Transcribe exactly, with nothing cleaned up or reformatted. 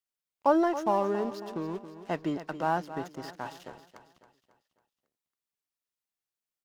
Online forums, too, have been abuzz with discussion.